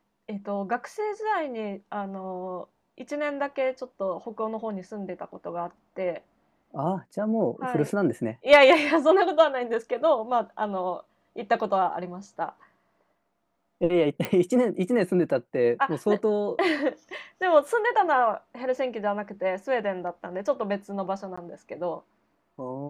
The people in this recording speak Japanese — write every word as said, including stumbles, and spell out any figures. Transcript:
えっと、学生時代に、あの、いちねんだけちょっと北欧の方に住んでたことがあって、あ、じゃあもう古巣なんですね。はい、いやいやいや、そんなことはないんですけど、まあ、あの、行ったことはありました。いやいや、いちねん、一年住んでたって、もう相当。でも住んでたのはヘルシンキじゃなくて、スウェーデンだったんで、ちょっと別の場所なんですけど。